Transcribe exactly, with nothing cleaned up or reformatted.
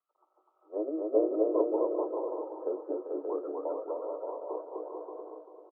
Many, many, many,